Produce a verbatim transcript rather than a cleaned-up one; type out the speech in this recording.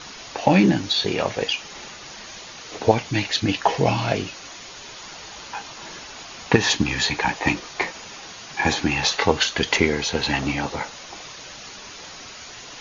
poignancy of it. What makes me cry? This music, I think, has me as close to tears as any other.